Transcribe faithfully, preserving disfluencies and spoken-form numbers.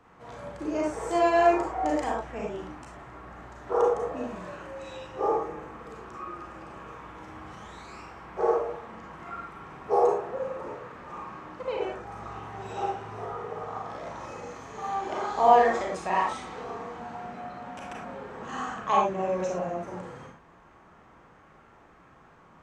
Yes, sir. Look how pretty. Yeah. Oh, your chin's scratched. I know you're so handsome.